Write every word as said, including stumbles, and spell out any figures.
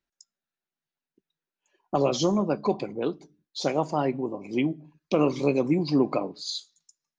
A la zona de Copperbelt s'agafa aigua del riu per als regadius locals.